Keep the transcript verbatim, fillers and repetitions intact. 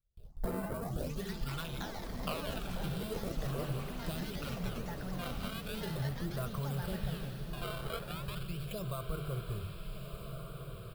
दाखवण्यासाठी तिचा वापर करतो.